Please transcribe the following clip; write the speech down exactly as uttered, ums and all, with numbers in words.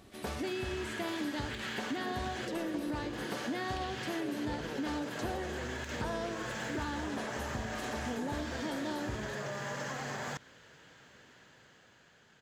Please stand up, now turn right, now turn left, now turn around. Hello, hello.